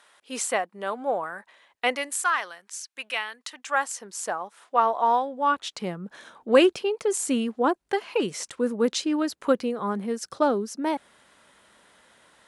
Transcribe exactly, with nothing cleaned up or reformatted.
He said no more, and in silence began to dress himself, while all watched him, waiting to see what the haste with which he was putting on his clothes meant.